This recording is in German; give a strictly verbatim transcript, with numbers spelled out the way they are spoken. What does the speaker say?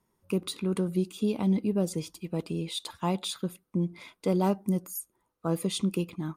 gibt Ludovici eine Übersicht über die Streitschriften der Leibniz-Wolffischen Gegner.